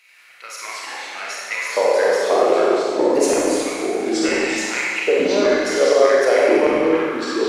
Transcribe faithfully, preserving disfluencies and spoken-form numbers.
Das machst du nicht als Text. Auch extra anfangen. Ist eigentlich so. Ist eigentlich. Ist eigentlich. Ist das aber gezeigt worden?